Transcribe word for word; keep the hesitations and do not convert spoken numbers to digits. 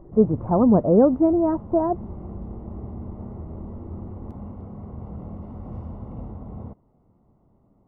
Did you tell him what ailed Jenny? Asked Tad.